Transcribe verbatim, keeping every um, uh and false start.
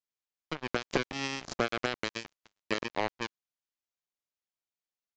eventually Spider-Man managed to get it off him.